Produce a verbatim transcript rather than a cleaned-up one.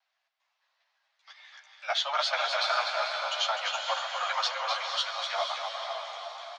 Las obras se retrasaron durante muchos años por los problemas económicos que nos llevaban.